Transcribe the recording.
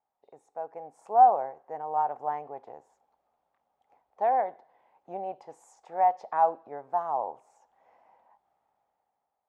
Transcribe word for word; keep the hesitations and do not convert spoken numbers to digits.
is spoken slower than a lot of languages. Third, you need to stretch out your vowels.